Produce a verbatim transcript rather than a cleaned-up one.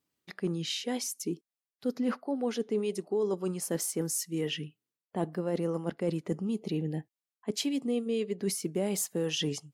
столько несчастий, тут легко может иметь голову не совсем свежей. Так говорила Маргарита Дмитриевна, очевидно имея в виду себя и свою жизнь.